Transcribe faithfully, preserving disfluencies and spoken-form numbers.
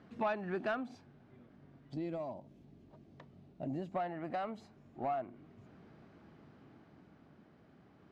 point it becomes zero, and this point it becomes one.